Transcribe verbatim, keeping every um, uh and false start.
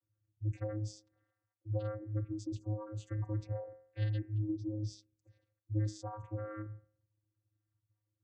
because that reduces for strength or tell, and it uses this software